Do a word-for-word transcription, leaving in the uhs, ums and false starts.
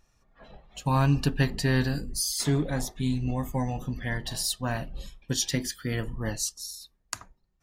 Chuan depicted suit as being more formal compared to Sweat, which takes creative risks.